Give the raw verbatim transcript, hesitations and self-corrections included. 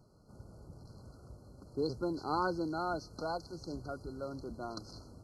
They spend hours and hours practicing how to learn to dance.